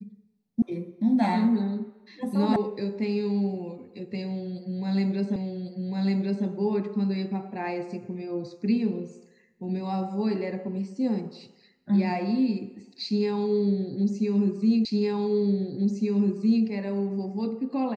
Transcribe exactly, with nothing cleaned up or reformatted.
Não dá. Aham. É saudade. Não, eu tenho, eu tenho um- uma lembrança, um- uma lembrança boa de quando eu ia pra praia assim com meus primos. O meu avô, ele era comerciante. E Aham. aí tinha um, um senhorzinho, tinha um, um senhorzinho que era o vovô do picolé.